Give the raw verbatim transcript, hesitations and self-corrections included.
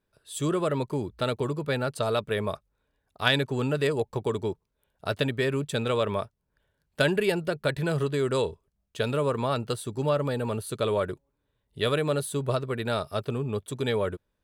శూరవర్మకు తన కొడుకుపైన చాలా ప్రేమ. ఆయనకు ఉన్నదే ఒక్క కొడుకు. అతని పేరు చంద్రవర్మ. తండ్రి ఎంత కఠినహృదయుడో, చంద్రవర్మ అంత సుకుమారమైన మనస్సు కలవాడు. ఎవరి మనస్సు బాధపడినా అతను నొచ్చుకునేవాడు.